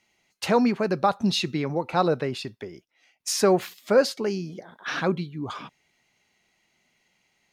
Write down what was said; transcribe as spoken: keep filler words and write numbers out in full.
tell me where the buttons should be and what color they should be. So firstly, how do you